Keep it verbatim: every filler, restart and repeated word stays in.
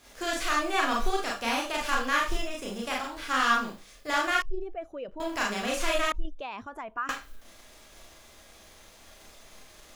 คือฉันเนี่ยมาพูดกับแกให้แกทำหน้าที่ในสิ่งที่แกต้องทำแล้วหน้าที่ที่ไปคุยกับผู้กำกับเนี่ยไม่ใช่หน้าที่แกเข้าใจปะ